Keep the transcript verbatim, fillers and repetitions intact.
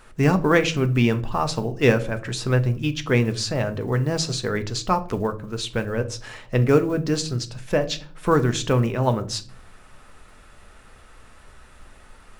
The operation would be impossible if, after cementing each grain of sand, it were necessary to stop the work of the spinnerets and go to a distance to fetch further stony elements.